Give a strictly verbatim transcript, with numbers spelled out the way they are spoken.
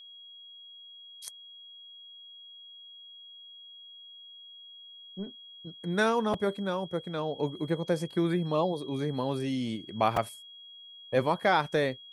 N- Não, não, pior que não, pior que não. O, o que acontece é que os irmãos, os irmãos e barra. É uma carta, é.